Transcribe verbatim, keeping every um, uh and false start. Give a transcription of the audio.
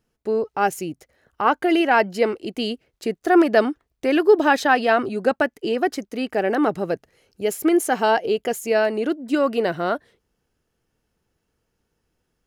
आसीत्। आकळिराज्यम् इति चित्रमिदं तेलुगुभाषायां युगपत् एव चित्रीकरणम् अभवत्, यस्मिन् सः एकस्य निरुद्योगिनः